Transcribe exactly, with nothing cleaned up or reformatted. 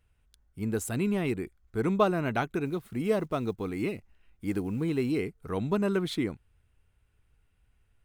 இந்த சனி ஞாயிறு பெரும்பாலான டாக்டருங்க ஃப்ரீயா இருப்பாங்க போலயே, இது உண்மையிலேயே ரொம்ப நல்ல விஷயம்.